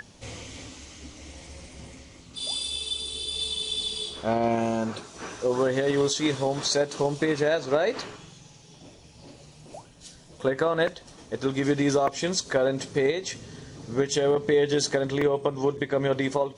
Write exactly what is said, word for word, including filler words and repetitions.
And over here you will see home set homepage as, right? Click on it. It will give you these options. Current page. Whichever page is currently open would become your default